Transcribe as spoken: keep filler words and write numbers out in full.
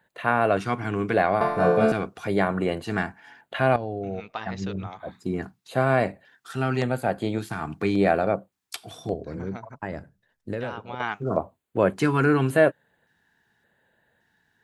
ถ้าเราชอบทางนู้นไปแล้วอะ เราก็จะแบบพยายามเรียน ใช่ไหม ถ้าเราอือฮึ ไปให้สุดเนาะ ภาษาจีนอะ ใช่ คือเราเรียนภาษาจีนอยู่ สาม ปีอะ แล้วแบบ โอ้โฮ มันไม่ได้อะ แล้วยแบบ ากมาก "我叫我的同事"